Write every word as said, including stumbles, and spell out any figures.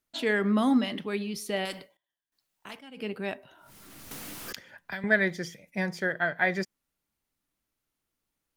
your moment where you said, I got to get a grip? I'm going to just answer. I, I just